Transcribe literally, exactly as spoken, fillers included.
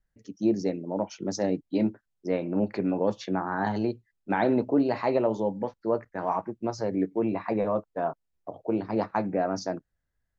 كتير، زي ان ما اروحش مثلا الجيم، زي ان ممكن ما اقعدش مع اهلي. مع ان كل حاجه لو ظبطت وقتها وعطيت مثلا لكل حاجه وقتها، او كل حاجه حاجه مثلا